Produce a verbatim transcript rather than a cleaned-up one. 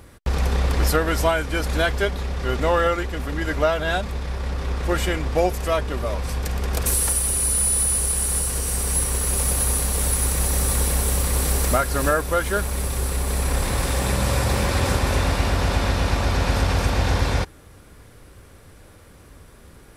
The service line is disconnected. There's no air leaking from either glad hand. Push in both tractor valves. Maximum air pressure.